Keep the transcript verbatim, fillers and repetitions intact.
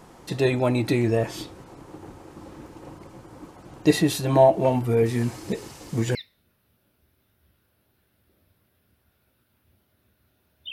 to do when you do this. This is the Mark one version. It was